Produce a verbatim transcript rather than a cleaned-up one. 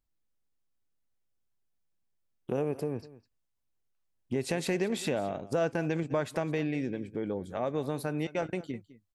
Evet, evet. Geçen şey demiş ya, zaten demiş baştan belliydi demiş böyle olacak. Abi o zaman sen niye geldin ki?